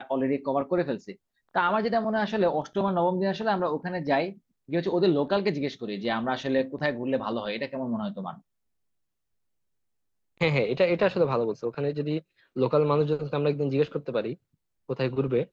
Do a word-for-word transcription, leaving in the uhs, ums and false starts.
Already cover করে ফেলছি। তা আমার যেটা মনে হয় আসলে অষ্টম আর নবম দিন আসলে আমরা ওখানে যাই, গিয়ে হচ্ছে ওদের লোকালকে জিজ্ঞেস করি যে আমরা আসলে কোথায় ঘুরলে ভালো হয়। এটা কেমন মনে হয় তোমার? হ্যাঁ হ্যাঁ, এটা এটা আসলে ভালো বলছো। ওখানে যদি লোকাল মানুষজনকে আমরা একদিন জিজ্ঞেস করতে পারি কোথায় ঘুরবে,